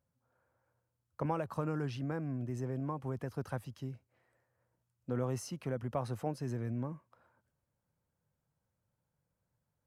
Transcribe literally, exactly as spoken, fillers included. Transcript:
Comment la chronologie même des événements pouvait être trafiquée? Dans le récit que la plupart se font de ces événements,